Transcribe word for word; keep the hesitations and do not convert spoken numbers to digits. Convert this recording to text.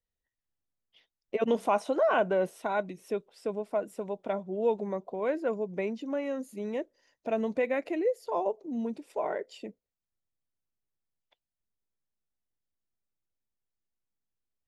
Eu não faço nada, sabe? Se eu, se eu vou, fa- se eu vou pra rua, alguma coisa, eu vou bem de manhãzinha para não pegar aquele sol muito forte.